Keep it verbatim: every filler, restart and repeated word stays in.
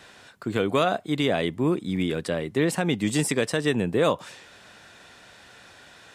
그 결과 일 위 아이브, 이 위 여자아이들, 삼 위 뉴진스가 차지했는데요.